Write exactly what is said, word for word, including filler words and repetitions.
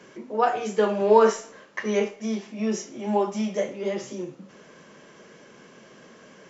What is the most creative use emoji that you have seen?